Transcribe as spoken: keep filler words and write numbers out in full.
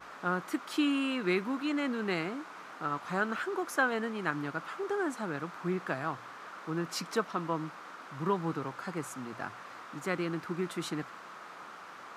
어, 특히 외국인의 눈에 어, 과연 한국 사회는 이 남녀가 평등한 사회로 보일까요? 오늘 직접 한번 물어보도록 하겠습니다. 이 자리에는 독일 출신의